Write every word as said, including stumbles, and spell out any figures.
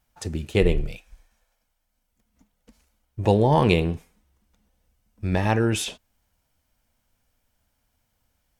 to be kidding me. Belonging matters